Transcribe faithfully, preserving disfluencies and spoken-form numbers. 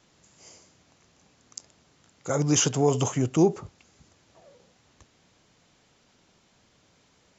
как дышит воздух ютуб